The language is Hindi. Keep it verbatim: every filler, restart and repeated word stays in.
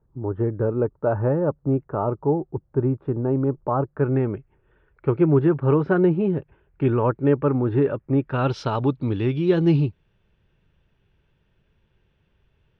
मुझे डर लगता है अपनी कार को उत्तरी चेन्नई में पार्क करने में, क्योंकि मुझे भरोसा नहीं है कि लौटने पर मुझे अपनी कार साबुत मिलेगी या नहीं।